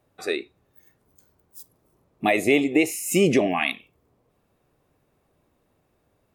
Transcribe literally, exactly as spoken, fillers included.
isso aí. Mas ele decide online.